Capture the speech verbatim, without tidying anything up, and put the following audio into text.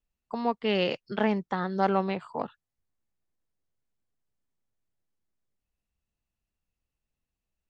como que rentando a lo mejor.